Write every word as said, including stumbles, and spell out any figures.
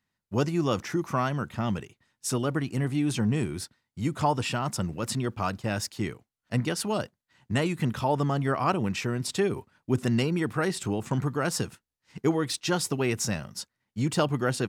Whether you love true crime or comedy, celebrity interviews or news, you call the shots on what's in your podcast queue. And guess what? Now you can call them on your auto insurance too with the Name Your Price tool from Progressive. It works just the way it sounds. You tell Progressive